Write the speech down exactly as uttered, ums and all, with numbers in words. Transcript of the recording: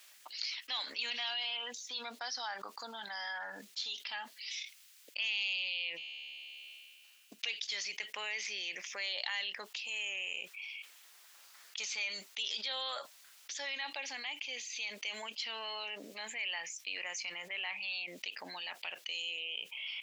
No, y una vez sí me pasó algo con una chica, eh, pues yo sí te puedo decir, fue algo que, que sentí, yo soy una persona que siente mucho, no sé, las vibraciones de la gente, como la parte